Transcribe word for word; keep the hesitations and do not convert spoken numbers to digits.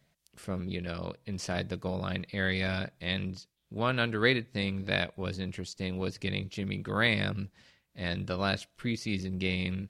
from, you know, inside the goal line area. And one underrated thing that was interesting was getting Jimmy Graham. And the last preseason game,